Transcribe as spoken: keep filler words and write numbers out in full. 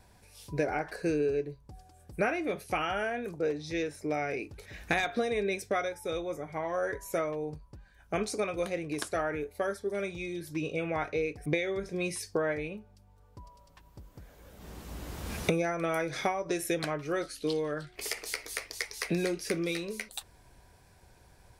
that I could not even find, but just like, I have plenty of NYX products, so it wasn't hard. So I'm just gonna go ahead and get started. First, we're gonna use the N Y X Bare With Me spray. And y'all know I hauled this in my drugstore, new to me.